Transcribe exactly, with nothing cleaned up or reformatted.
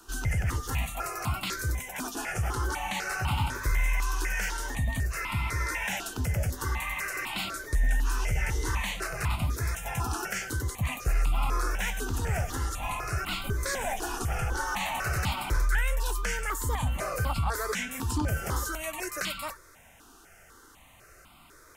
I gotta be me too.